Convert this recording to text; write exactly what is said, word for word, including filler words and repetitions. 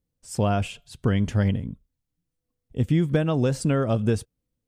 slash spring training. If you've been a listener of this